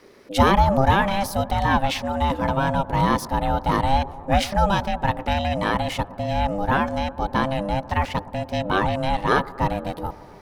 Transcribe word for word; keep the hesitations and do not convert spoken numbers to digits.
જ્યારે પુરાણે સૂતેલા વિષ્ણુને હણવાનો પ્રયાસ કર્યો ત્યારે વિષ્ણુમાંથી પ્રગટેલી નારી શક્તિએ મુરાણને પોતાની નેત્ર શક્તિથી બાળીને રાખ કરી દીધો.